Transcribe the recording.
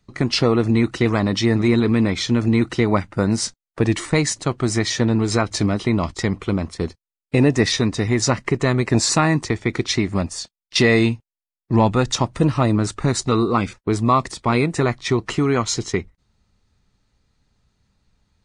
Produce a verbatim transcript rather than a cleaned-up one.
control of nuclear energy and the elimination of nuclear weapons, but it faced opposition and was ultimately not implemented. In addition to his academic and scientific achievements, J. Robert Oppenheimer's personal life was marked by intellectual curiosity.